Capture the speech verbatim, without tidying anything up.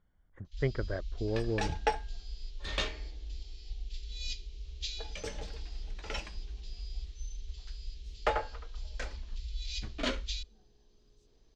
And think of that poor woman.